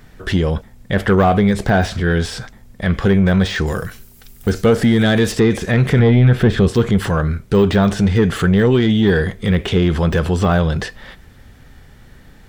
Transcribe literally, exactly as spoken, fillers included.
Peel after robbing its passengers and putting them ashore. With both the United States and Canadian officials looking for him, Bill Johnson hid for nearly a year in a cave on Devil's Island.